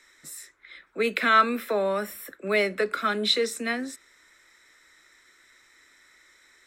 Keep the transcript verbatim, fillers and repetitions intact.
We come forth with the consciousness